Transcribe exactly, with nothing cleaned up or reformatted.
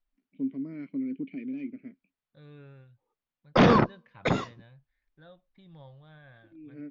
คนพม่าคนอะไรพูดไทยไม่ได้อีกนะฮะเออมันก็เป็นเรื่องขำเลยนะแล้วพี่มองว่ามัน